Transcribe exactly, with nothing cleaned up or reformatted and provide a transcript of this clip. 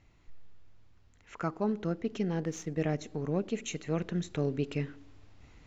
в каком топике надо собирать уроки в четвертом столбике